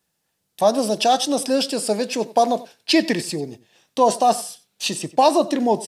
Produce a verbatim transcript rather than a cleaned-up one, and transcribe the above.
Това не означава, че на следващия съвет ще отпаднат четири силни. Тоест аз ще си пазя трима от